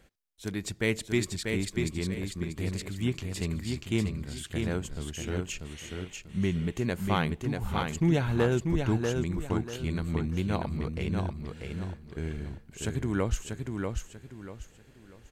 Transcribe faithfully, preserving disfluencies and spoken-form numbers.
Så det er tilbage til business case igen. Altså, det her, det skal virkelig tænkes igennem, der skal laves noget research. Men med den erfaring, med den erfaring, nu jeg har lavet et produkt, som ingen folk kender, men minder om noget andet, om noget andet, så kan du vel også, så kan du vel også, så kan du vel også